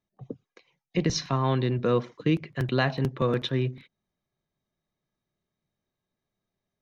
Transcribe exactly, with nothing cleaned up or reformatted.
It is found in both Greek and Latin poetry.